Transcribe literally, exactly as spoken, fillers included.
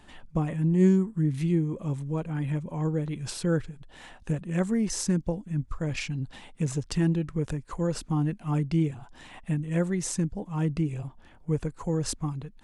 by a new review of what I have already asserted, that every simple impression is attended with a correspondent idea, and every simple idea with a correspondent